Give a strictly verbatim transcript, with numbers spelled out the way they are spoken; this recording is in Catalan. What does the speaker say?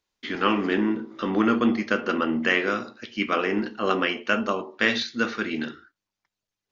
Tradicionalment amb una quantitat de mantega equivalent a la meitat del pes de farina.